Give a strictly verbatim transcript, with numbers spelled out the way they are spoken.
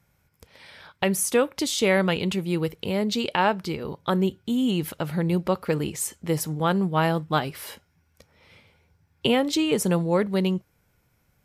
I'm stoked to share my interview with Angie Abdu on the eve of her new book release, This One Wild Life. Angie is an award-winning